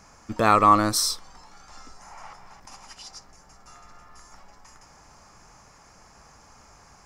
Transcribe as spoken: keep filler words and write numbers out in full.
out on us.